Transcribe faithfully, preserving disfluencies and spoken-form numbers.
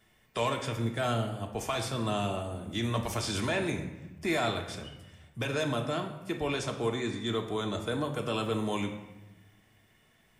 Τώρα ξαφνικά αποφάσισαν να γίνουν αποφασισμένοι. Τι άλλαξε? Μπερδέματα και πολλές απορίες γύρω από ένα θέμα. Καταλαβαίνουμε όλοι